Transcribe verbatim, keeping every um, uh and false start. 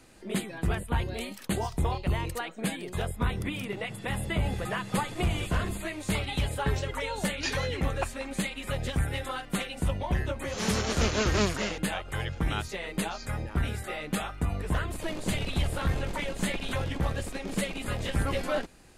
Me, dress like me, walk, talk, and act like me. It just might be the next best thing, but not quite me. I'm Slim Shady, yes, I'm the real Shady. All you other Slim Shadys are just imitating, so won't the real stand up, please stand up, please stand up. Cause I'm Slim Shady, yes, I'm the real Shady. All you other Slim Shadys are just imitating.